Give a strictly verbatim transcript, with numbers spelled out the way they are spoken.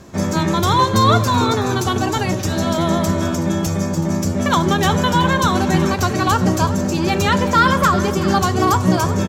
Mamma mia, mamma mia, per una cosa che l'ho fatta, figlia mia che sta alla salvia, si la voglio la